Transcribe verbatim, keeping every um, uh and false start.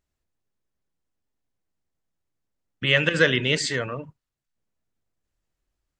Bien desde el inicio, ¿no?